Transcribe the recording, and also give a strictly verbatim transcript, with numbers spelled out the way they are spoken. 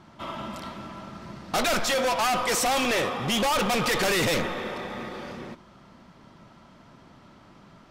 अगरचे वो आपके सामने दीवार बन के खड़े हैं,